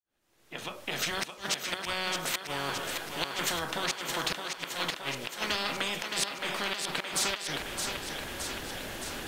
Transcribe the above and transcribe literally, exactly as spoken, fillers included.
If if you're if you're looking for a person for not me, criticism.